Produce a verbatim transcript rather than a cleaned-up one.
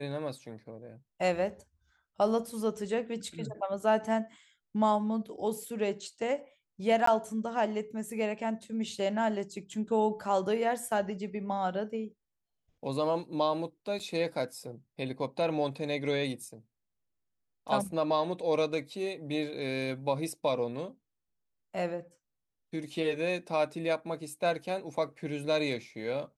İnemez çünkü oraya. Evet. Halat uzatacak ve çıkacak ama zaten Mahmut o süreçte yer altında halletmesi gereken tüm işlerini halledecek. Çünkü o kaldığı yer sadece bir mağara değil. O zaman Mahmut da şeye kaçsın. Helikopter Montenegro'ya gitsin. Tamam. Aslında Mahmut oradaki bir e, bahis baronu. Evet. Türkiye'de tatil yapmak isterken ufak pürüzler yaşıyor.